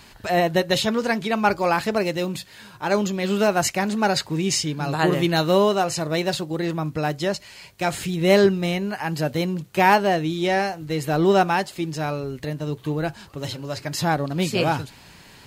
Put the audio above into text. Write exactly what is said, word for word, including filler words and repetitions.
Eh, de deixem-lo tranquil en Marco Laje perquè té uns, ara uns mesos de descans merescudíssim, el vale. coordinador del Servei de Socorrisme en Platges, que fidelment ens atén cada dia des de l'u de maig fins al trenta d'octubre, però deixem-lo descansar una mica, sí. va.